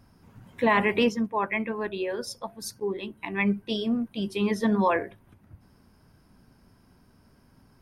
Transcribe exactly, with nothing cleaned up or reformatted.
Clarity is important over years of a schooling and when team teaching is involved.